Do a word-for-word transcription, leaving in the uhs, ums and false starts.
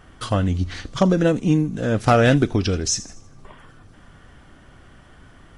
خانگی. میخوام ببینم این فرایند به کجا رسیده.